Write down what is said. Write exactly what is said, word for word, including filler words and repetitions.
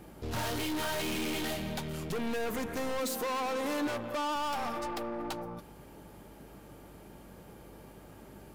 When everything was falling apart,